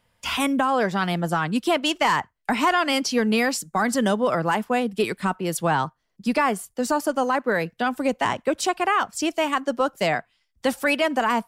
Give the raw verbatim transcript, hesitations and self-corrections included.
ten dollars on Amazon. You can't beat that. Or head on into your nearest Barnes and Noble or Lifeway to get your copy as well. You guys, there's also the library. Don't forget that. Go check it out. See if they have the book there. The freedom that I have